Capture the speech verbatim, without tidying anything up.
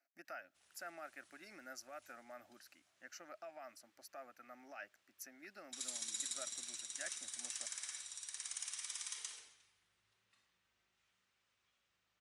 Вітаю! Це Маркер подій, мене звати Роман Гурський. Якщо ви авансом поставите нам лайк під цим відео, ми будемо відверто дуже вдячні, тому що